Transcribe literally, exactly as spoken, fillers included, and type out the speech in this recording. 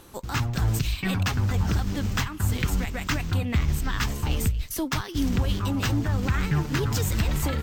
of thugs. And at the club, the bouncers re- re- recognize my face. So while you waiting in the line, we just enter.